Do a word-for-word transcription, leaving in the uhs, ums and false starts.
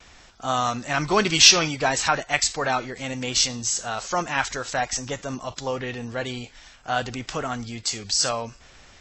Um, and I'm going to be showing you guys how to export out your animations uh, from After Effects and get them uploaded and ready uh, to be put on YouTube. So